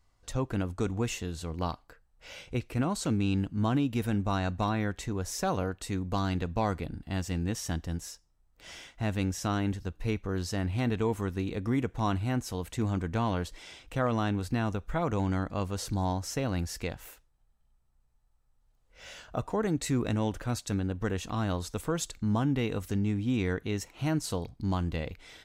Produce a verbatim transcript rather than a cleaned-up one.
token of good wishes or luck. It can also mean money given by a buyer to a seller to bind a bargain, as in this sentence. Having signed the papers and handed over the agreed-upon hansel of two hundred dollars, Caroline was now the proud owner of a small sailing skiff. According to an old custom in the British Isles, the first Monday of the new year is Hansel Monday,